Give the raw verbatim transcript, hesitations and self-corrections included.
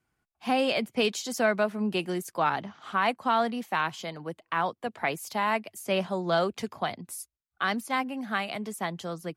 Hey, it's Paige DeSorbo from Giggly Squad. High quality fashion without the price tag. Say hello to Quince. I'm snagging high-end essentials like